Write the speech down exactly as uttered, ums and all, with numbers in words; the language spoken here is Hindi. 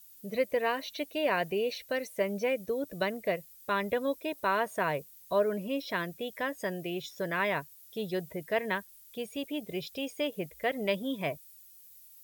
धृतराष्ट्र के आदेश पर संजय दूत बनकर पांडवों के पास आए और उन्हें शांति का संदेश सुनाया कि युद्ध करना किसी भी दृष्टि से हितकर नहीं है।